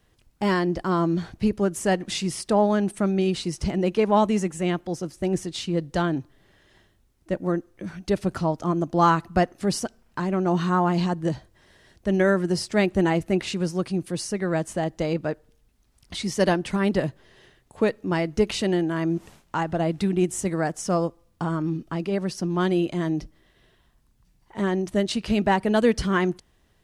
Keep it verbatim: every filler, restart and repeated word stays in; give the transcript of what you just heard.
And um, people had said, she's stolen from me. She's t-, and they gave all these examples of things that she had done that were difficult on the block. But for I don't know how I had the, the nerve or the strength, and I think she was looking for cigarettes that day. But she said, I'm trying to quit my addiction, and I'm, I, but I do need cigarettes. So um, I gave her some money, and and then she came back another time.